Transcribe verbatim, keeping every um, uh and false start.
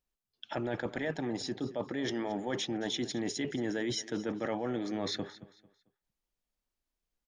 Однако при этом Институт по-прежнему в очень значительной степени зависит от добровольных взносов.